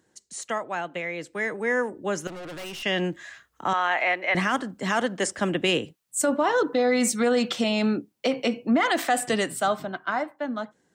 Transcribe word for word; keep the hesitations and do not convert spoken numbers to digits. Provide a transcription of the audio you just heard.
start Wild Berries? Where where was the motivation, uh, and and how did how did this come to be? So Wild Berries really came. It, it manifested itself, and I've been lucky